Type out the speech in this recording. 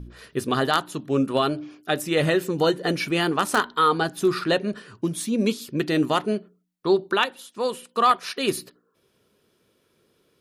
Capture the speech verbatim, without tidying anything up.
Ist mal halt dazu bunt worden, als sie ihr helfen wollt, einen schweren Wassereimer zu schleppen und sie mich mit den Worten, »Du bleibst, wo's grad stehst«,